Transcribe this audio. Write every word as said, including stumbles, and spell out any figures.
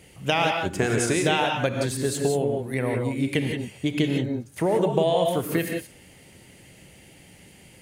That, the Tennessee. That, but just this whole, you know, you, you can you can throw the ball for fifty.